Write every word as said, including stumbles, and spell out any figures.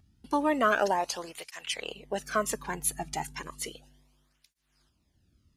People were not allowed to leave the country, with consequence of death penalty.